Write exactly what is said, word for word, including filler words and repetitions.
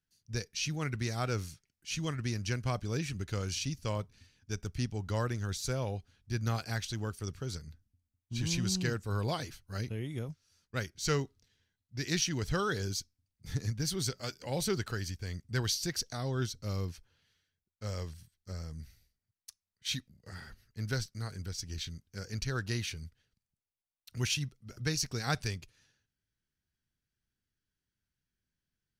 that she wanted to be out of, she wanted to be in gen population because she thought that the people guarding her cell did not actually work for the prison. She, mm. she was scared for her life, right? There you go. Right. So the issue with her is, and this was also the crazy thing, there were six hours of, of, um, she, uh, invest, not investigation, uh, interrogation, where she basically, I think,